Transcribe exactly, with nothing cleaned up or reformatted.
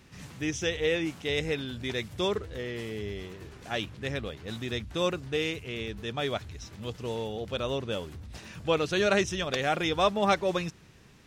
Dice Eddie que es el director, eh, ahí, déjelo ahí, el director de, eh, de May Vázquez, nuestro operador de audio. Bueno, señoras y señores, arriba, vamos a comenzar.